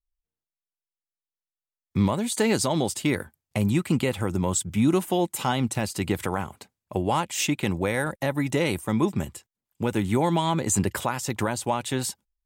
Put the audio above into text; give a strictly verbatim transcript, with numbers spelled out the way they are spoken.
Mother's Day is almost here, and you can get her the most beautiful time-tested gift around, a watch she can wear every day from Movement. Whether your mom is into classic dress watches,